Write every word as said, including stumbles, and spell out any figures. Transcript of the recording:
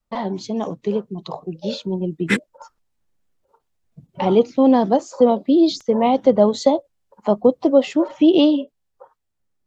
لا مش انا قلت لك ما تخرجيش من البيت؟ قالت له انا بس ما فيش سمعت دوشة، فكنت بشوف في ايه.